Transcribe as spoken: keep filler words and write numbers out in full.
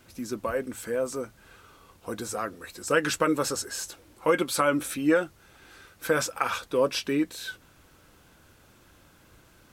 ich diese beiden Verse heute sagen möchte. Sei gespannt, was das ist. Heute Psalm vier, Vers acht. Dort steht: